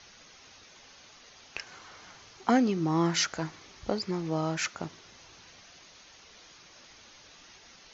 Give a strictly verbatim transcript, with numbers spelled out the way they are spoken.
анимашка познавашка